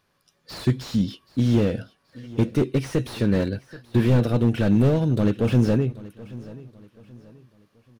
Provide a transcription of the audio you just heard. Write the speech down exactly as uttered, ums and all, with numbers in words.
Ce qui, hier, était exceptionnel deviendra donc la norme dans les prochaines années.